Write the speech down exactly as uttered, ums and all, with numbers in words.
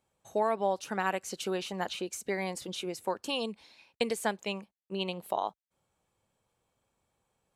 horrible, traumatic situation that she experienced when she was fourteen into something meaningful.